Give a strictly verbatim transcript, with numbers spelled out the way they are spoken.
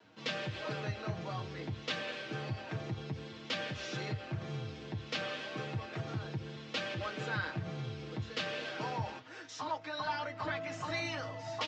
What they know about me? Shit. One time. Oh, smoking loud and cracking seals.